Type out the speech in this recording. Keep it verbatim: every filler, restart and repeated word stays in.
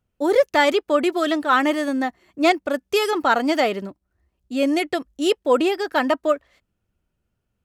ഒരു തരി പൊടി പോലും കാണരുതെന്ന് ഞാൻ പ്രത്യേകം പറഞ്ഞതായിരുന്നു. എന്നിട്ടും ഈ പൊടിയൊക്കെ കണ്ടപ്പോൾ